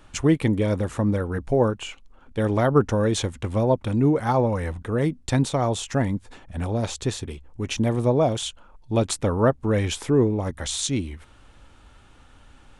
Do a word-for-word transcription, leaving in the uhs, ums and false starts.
As we can gather from their reports, their laboratories have developed a new alloy of great tensile strength and elasticity, which nevertheless lets the rep rays through like a sieve.